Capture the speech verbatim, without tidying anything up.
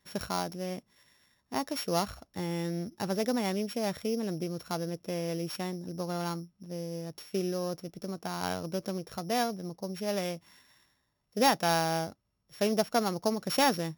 אף אחד, והיה קשוח, אבל זה גם הימים שהכי מלמדים אותך באמת להישען על בורא עולם, והתפילות, ופתאום אתה הרבה יותר מתחבר במקום של, אתה יודע, אתה לפעמים דווקא מהמקום הקשה הזה,